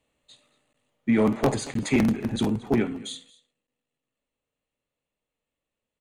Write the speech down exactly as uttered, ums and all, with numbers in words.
Beyond what is contained in his own poems.